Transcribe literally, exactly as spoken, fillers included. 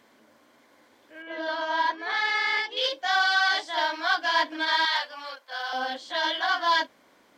Logatma kita sa magat magmuto sa logat